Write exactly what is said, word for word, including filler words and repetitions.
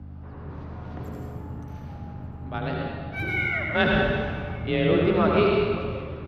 Vale. Eh, y el último aquí.